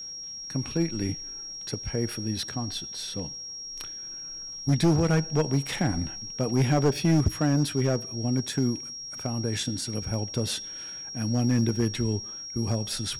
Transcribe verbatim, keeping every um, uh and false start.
completely to pay for these concerts. So we do what I what we can, but we have a few friends. We have one or two foundations that have helped us, and one individual who helps us